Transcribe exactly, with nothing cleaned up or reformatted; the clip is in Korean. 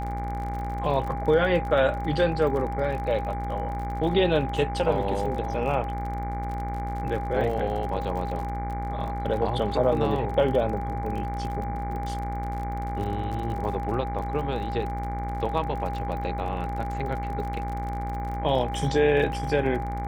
어, 그 고양이과, 유전적으로 고양이과에 가까워. 보기에는 개처럼 이렇게 어, 생겼잖아. 근데 고양이과에 어, 맞아, 맞아. 어, 그래서 아, 좀 사람들이 그렇구나. 헷갈려하는 부분이 지금 있어. 음, 어, 나 몰랐다. 그러면 이제 너가 한번 맞춰봐. 내가 딱 생각해둘게. 어, 주제, 주제를